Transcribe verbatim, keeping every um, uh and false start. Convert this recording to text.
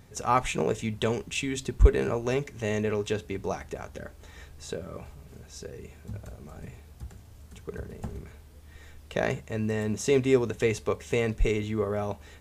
It's optional. If you don't choose to put in a link, then it'll just be blacked out there. So let's say uh, my Twitter name. Okay, and then same deal with the Facebook fan page U R L.